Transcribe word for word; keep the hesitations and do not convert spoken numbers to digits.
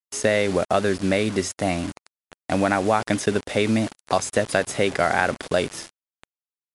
say what others may disdain. And when I walk into the pavement, all steps I take are out of place.